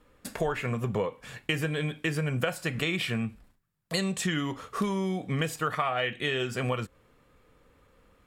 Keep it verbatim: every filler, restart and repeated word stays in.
portion of the book is an is an investigation into who Mister Hyde is and what his